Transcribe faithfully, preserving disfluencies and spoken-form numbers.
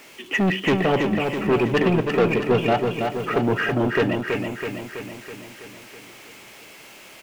Two state governments were admitting the project was a promotional gimmick.